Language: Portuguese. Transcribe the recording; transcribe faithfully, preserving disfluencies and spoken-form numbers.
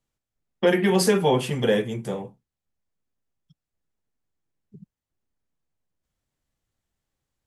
Espero que você volte em breve, então.